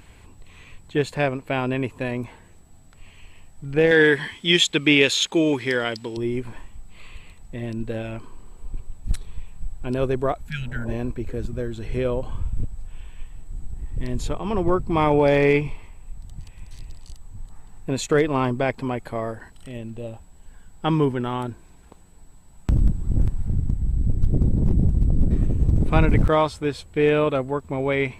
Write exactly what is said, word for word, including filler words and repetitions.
Just haven't found anything. There used to be a school here, I believe, and uh, I know they brought fill dirt in because there's a hill. And so I'm going to work my way in a straight line back to my car, and uh, I'm moving on. Punted across this field. I've worked my way